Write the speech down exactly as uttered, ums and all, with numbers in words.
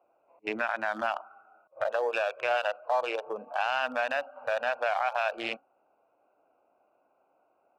بمعنى ما، فلولا كانت قرية آمنت فنفعها إيمانها